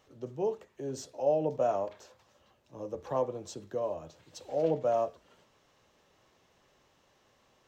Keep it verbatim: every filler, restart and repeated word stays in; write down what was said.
The book is all about uh, the providence of God. It's all about